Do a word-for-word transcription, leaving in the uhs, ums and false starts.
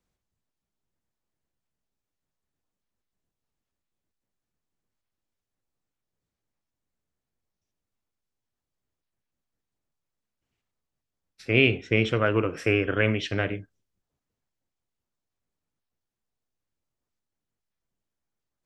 Sí, sí, yo calculo que sí, re millonario.